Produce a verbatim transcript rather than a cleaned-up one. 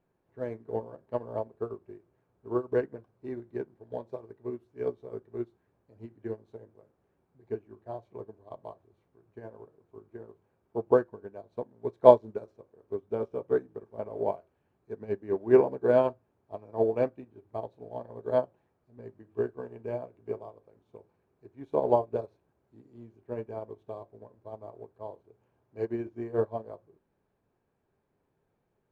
train going around, coming around the curve to you. The rear brakeman, he would get from one side of the caboose to the other side of the caboose, and he'd be doing the same thing because you're constantly looking for hot boxes, for generator, for generator, for brake working down. Something, what's causing dust up there? If there's dust up there, you better find out why. It may be a wheel on the ground, on an old empty, just bouncing along on the ground. It may be brake ringing down. It could be a lot of things. So if you saw a lot of dust, you ease the train down to a stop and went and find out what caused it. Maybe it's the air hung up.